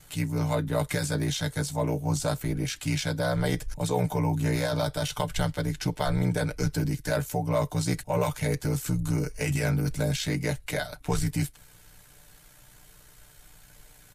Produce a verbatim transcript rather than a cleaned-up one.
kívül hagyja a kezelésekhez való hozzáférés késedelmeit, az onkológiai ellátás kapcsán pedig csupán minden ötödik terv foglalkozik a lakhelytől függő egyenlőtlenségekkel. Pozitív